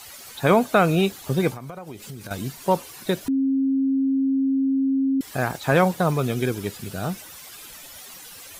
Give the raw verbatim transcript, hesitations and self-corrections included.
자유한국당이 거세게 반발하고 있습니다. 입법제 자, 자유한국당 한번 연결해 보겠습니다.